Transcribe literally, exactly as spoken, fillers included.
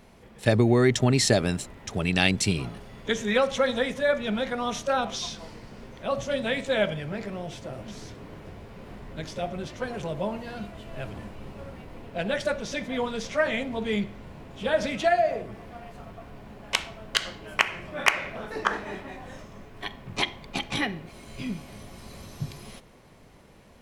February twenty-seventh, twenty nineteen. This is the L train eighth Avenue making all stops. L train eighth Avenue making all stops. Next stop on this train is Livonia Avenue. And next up to sing for you on this train will be Jazzy J.